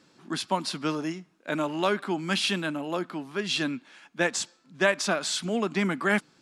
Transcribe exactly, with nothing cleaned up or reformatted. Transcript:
responsibility and a local mission and a local vision that's that's a smaller demographic